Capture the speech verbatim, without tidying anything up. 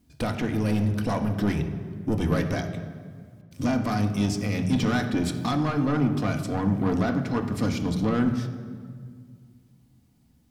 Doctor Elaine Kloutman-Green. We'll be right back. LabVine is an interactive online learning platform where laboratory professionals learn